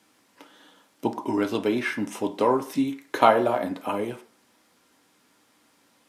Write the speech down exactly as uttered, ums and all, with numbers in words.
Book a reservation for Dorothy, Kyla and I